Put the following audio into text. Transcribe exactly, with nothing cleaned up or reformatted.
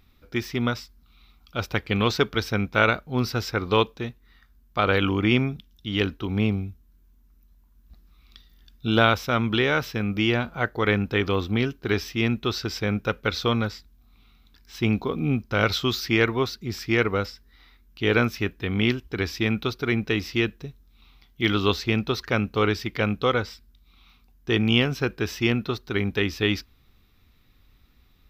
hasta que no se presentara un sacerdote para el Urim y el Tumim. La asamblea ascendía a cuarenta y dos mil trescientas sesenta personas, sin contar sus siervos y siervas, que eran siete mil trescientos treinta y siete, y los doscientos cantores y cantoras. Tenían setecientos treinta y seis